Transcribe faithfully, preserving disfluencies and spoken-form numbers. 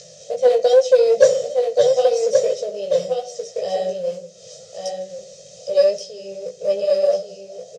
We kind of gone through, we kind of gone through the spiritual meaning. Past the spiritual um, meaning. Um, you know, if you when you if you